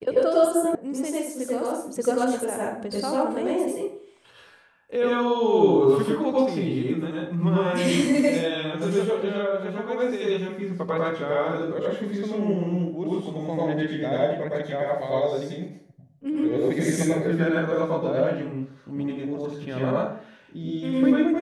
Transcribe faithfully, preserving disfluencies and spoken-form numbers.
Eu tô, não sei se você gosta, você gosta de abraçar o pessoal também, assim? Eu, eu fico um pouco sem jeito, né? Mas, é, mas eu já, já, já, já conversei, já fiz pra praticar. Eu acho que eu fiz isso num curso com forma de atividade pra praticar a fala, assim. Uhum. Eu fiz isso na faculdade, um, um mini curso que tinha lá. E foi, foi